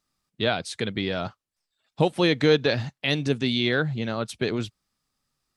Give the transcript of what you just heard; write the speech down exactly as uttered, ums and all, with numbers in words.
yeah, it's going to be a hopefully a good end of the year. You know, it's it was